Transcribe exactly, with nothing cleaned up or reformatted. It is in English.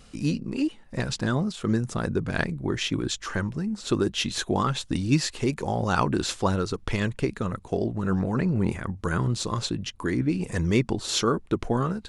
Eat me? Asked Alice from inside the bag, where she was trembling so that she squashed the yeast cake all out as flat as a pancake on a cold winter morning when you have brown sausage gravy and maple syrup to pour on it.